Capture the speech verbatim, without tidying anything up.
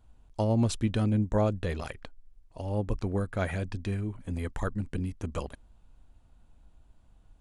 All must be done in broad daylight, all but the work I had to do in the apartment beneath the building.